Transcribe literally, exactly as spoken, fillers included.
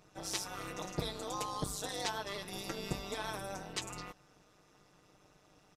Aunque no sea de día.